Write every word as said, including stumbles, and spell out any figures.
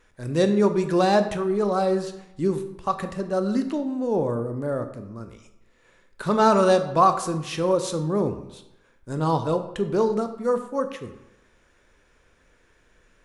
And then you'll be glad to realize you've pocketed a little more American money. Come out of that box and show us some rooms, and I'll help to build up your fortune.